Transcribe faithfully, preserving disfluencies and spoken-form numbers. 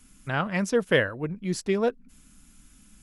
Now answer fair. Wouldn't you steal it?